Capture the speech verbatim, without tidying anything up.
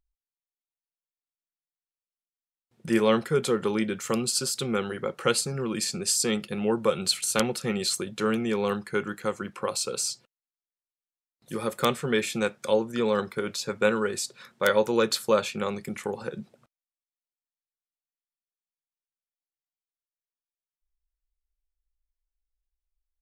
The alarm codes are deleted from the system memory by pressing and releasing the sync and more buttons simultaneously during the alarm code recovery process. You'll have confirmation that all of the alarm codes have been erased by all the lights flashing on the control head.